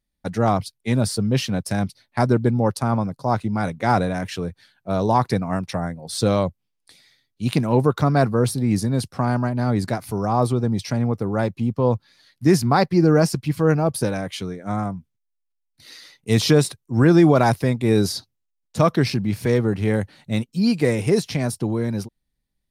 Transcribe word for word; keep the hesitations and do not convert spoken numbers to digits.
drops in a submission attempt. Had there been more time on the clock, he might have got it, actually. Uh, locked in arm triangle. So he can overcome adversity. He's in his prime right now. He's got Firas with him. He's training with the right people. This might be the recipe for an upset, actually. Um, it's just really what I think is Tucker should be favored here. And Ige, his chance to win is